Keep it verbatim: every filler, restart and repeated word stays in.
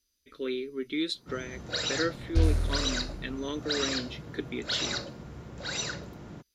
Reduced drag, better fuel economy, and longer range could be achieved.